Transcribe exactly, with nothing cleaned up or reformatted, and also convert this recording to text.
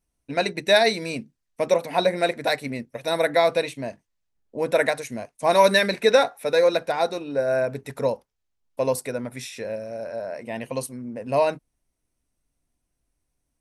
الملك بتاعي يمين، فانت رحت محلك الملك بتاعك يمين، رحت انا مرجعه تاني شمال، وانت رجعته شمال، فهنقعد نعمل كده، فده يقول لك تعادل آه، بالتكرار. خلاص كده مفيش آه، آه، يعني خلاص م- اللي هو